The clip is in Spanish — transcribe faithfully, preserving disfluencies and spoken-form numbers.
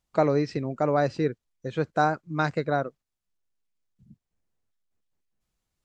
Nunca lo dice y nunca lo va a decir. Eso está más que claro.